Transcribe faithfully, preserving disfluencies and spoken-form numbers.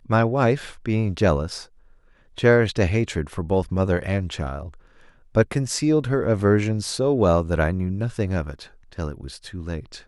My wife, being jealous, cherished a hatred for both mother and child, but concealed her aversion so well that I knew nothing of it till it was too late.